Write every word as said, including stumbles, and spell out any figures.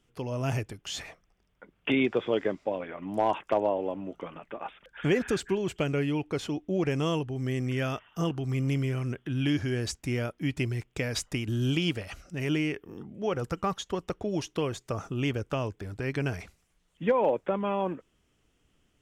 Tervetuloa lähetykseen. Kiitos oikein paljon. Mahtava olla mukana taas. Veltos Blues Band on julkaissut uuden albumin ja albumin nimi on lyhyesti ja ytimekkäästi Live. Eli vuodelta kaksituhattakuusitoista Live-taltiointi, eikö näin? Joo, tämä on